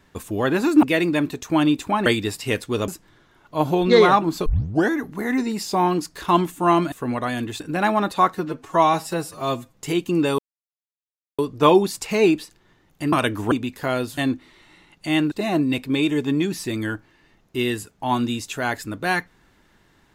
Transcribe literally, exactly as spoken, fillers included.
before. This isn't getting them to twenty twenty greatest hits with a, a whole new yeah, yeah. album. So where where do these songs come from, from what I understand? And then I want to talk to the process of taking those those tapes and not agree because and and then Nick Mader, the new singer, is on these tracks in the back.